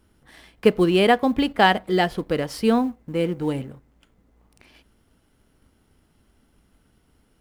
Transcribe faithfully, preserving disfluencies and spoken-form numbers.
que pudiera complicar la superación del duelo.